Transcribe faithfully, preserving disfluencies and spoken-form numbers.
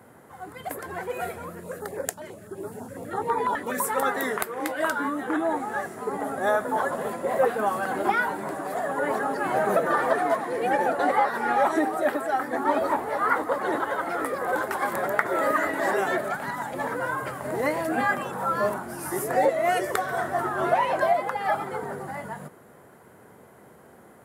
Pulis ka mati. Ayan, binubulong. Eh, bakit? Yes!